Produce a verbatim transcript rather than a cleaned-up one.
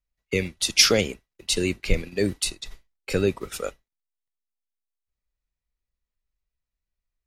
him to train until he became a noted calligrapher.